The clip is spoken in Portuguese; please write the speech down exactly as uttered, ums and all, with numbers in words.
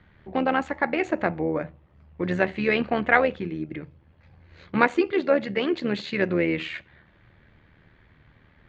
quando a nossa cabeça tá boa. O desafio é encontrar o equilíbrio. Uma simples dor de dente nos tira do eixo.